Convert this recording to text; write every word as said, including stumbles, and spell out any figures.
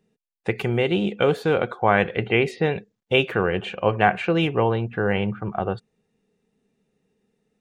The committee also acquired adjacent acreage of naturally rolling terrain from other sources.